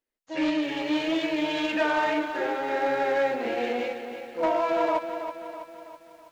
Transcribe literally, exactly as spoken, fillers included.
Sieh dein König.